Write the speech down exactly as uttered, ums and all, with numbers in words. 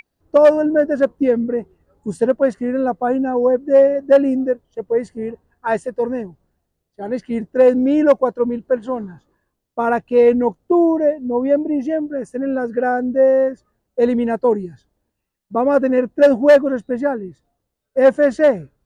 todo el mes de septiembre, usted le puede inscribir en la página web de, del INDER, se puede inscribir a este torneo. Se van a inscribir tres mil o cuatro mil personas para que en octubre, noviembre y diciembre estén en las grandes eliminatorias. Vamos a tener tres juegos especiales: F C,